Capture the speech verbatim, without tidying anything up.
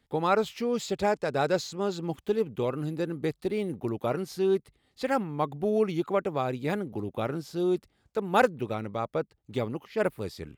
کُمارس چھُ سٮ۪ٹھاہ تعدادَس منٛز مُختٔلِف دورَن ہٕنٛدٮ۪ن بہتٔریٖن گلوکارن سۭتۍ سٮ۪ٹھاہ مقبوٗل، اِکوٹہٕ واریاہن گلوکارن سۭتۍ تہٕ مرد دُگانہٕ باپتھ گٮ۪ونُک شرف حٲصِل۔